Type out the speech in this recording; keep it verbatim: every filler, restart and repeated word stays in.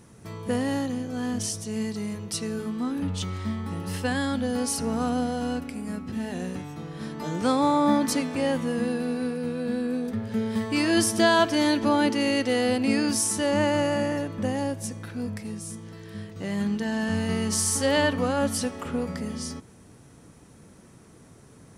that it lasted into March and found us walking a path alone together. You stopped and pointed and you said, that's a crocus. And I said, what's a crocus?